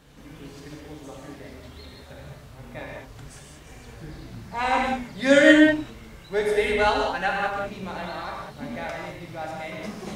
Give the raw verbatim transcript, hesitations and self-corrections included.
Um, urine works very well. I know I can clean my own eyes. Okay, I don't know if you guys can.